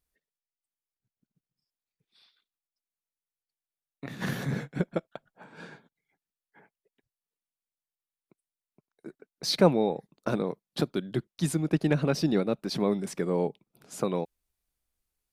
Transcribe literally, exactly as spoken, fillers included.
しかも、あの、ちょっとルッキズム的な話にはなってしまうんですけど、その、